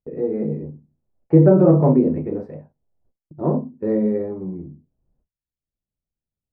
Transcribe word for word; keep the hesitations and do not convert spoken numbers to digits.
eh, ¿qué tanto nos conviene que lo sea? ¿No? Eh,